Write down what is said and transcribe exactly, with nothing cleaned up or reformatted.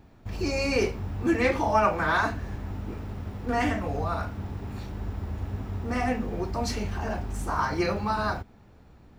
พี่มันไม่พอหรอกนะแม่หนูอ่ะแม่หนูต้องใช้ค่ารักษาเยอะมาก